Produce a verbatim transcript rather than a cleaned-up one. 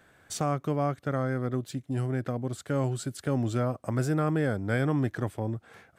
Sáková, která je vedoucí knihovny Táborského husitského muzea, a mezi námi je nejenom mikrofon,